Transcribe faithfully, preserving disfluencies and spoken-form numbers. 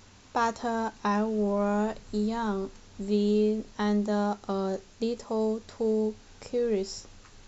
but I was young then and a little too curious.